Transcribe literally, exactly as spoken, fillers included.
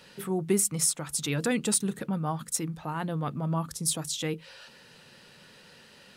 overall business strategy. I don't just look at my marketing plan or my, my marketing strategy.